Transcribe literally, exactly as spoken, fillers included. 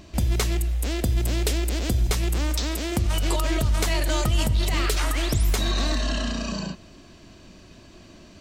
Con los terroristas.